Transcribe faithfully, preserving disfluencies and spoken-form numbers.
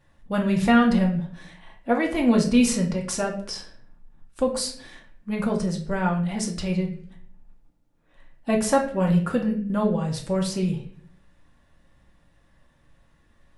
When we found him, everything was decent except... Fuchs wrinkled his brow and hesitated. Except what he couldn't nowise foresee.